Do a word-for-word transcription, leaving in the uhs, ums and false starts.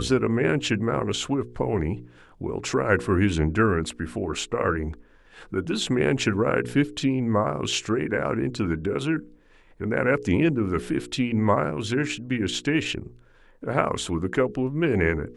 that a man should mount a swift pony, well tried for his endurance before starting, that this man should ride fifteen miles straight out into the desert, and that at the end of the fifteen miles there should be a station, a house with a couple of men in it,